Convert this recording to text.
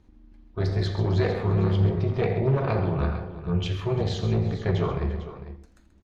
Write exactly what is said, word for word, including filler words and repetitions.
Queste scuse furono smentite una ad una, non ci fu nessuna impiccagione.